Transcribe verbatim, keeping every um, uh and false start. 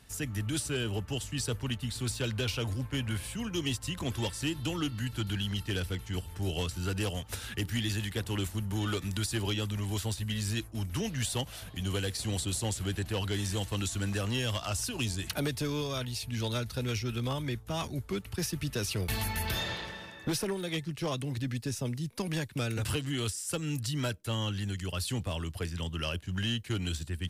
Sec des Deux-Sèvres poursuit sa politique sociale d'achat groupé de fioul domestique en Touarçais dans le but de limiter la facture pour ses adhérents. Et puis les éducateurs de football de Sévrien de nouveau sensibilisés au don du sang. Une nouvelle action en ce sens avait été organisée en fin de semaine dernière à Cerizay. À météo à l'issue du journal, très nuageux demain, mais pas ou peu de précipitations. Le salon de l'agriculture a donc débuté samedi, tant bien que mal. Prévu samedi matin, l'inauguration par le président de la République ne s'est effectuée